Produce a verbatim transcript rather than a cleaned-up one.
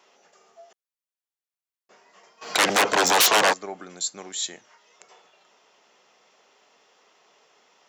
Когда произошла раздробленность на Руси?